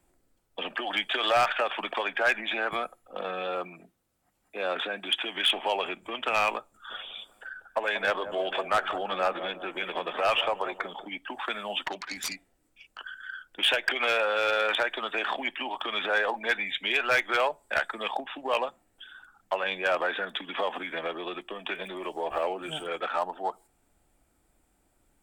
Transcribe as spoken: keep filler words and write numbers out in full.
als een ploeg die te laag staat voor de kwaliteit die ze hebben. Uh, ja, zijn dus te wisselvallig in punten halen. Alleen hebben we bijvoorbeeld een N A C gewonnen na de winter winnen van de Graafschap, waar ik een goede ploeg vind in onze competitie. Dus zij kunnen, uh, zij kunnen tegen goede ploegen kunnen zij ook net iets meer, lijkt wel. Ja, kunnen goed voetballen. Alleen ja, wij zijn natuurlijk de favoriet en wij willen de punten in de Euroborg houden, dus uh, daar gaan we voor.